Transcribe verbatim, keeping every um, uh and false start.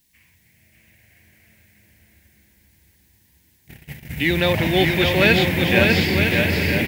Do you know what a wolf whistle is? Yes. Yes. Yes.